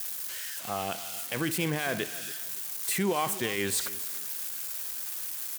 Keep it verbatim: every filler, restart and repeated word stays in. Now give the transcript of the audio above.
Uh, every team had two off days